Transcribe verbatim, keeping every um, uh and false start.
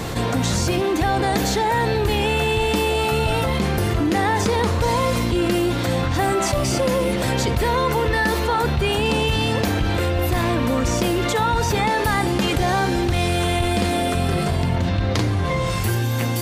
不是心跳的证明。那些回忆很清晰，谁都不能否定，在我心中写满你的名。